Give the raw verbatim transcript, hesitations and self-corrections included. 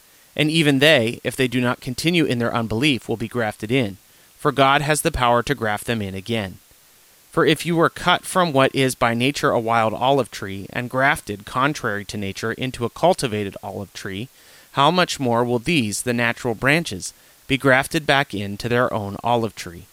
And even they, if they do not continue in their unbelief, will be grafted in, for God has the power to graft them in again. For if you were cut from what is by nature a wild olive tree, and grafted, contrary to nature, into a cultivated olive tree, how much more will these, the natural branches, be grafted back into their own olive tree?